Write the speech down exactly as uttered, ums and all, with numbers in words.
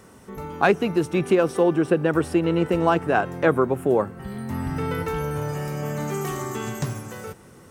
I think these detail soldiers had never seen anything like that ever before.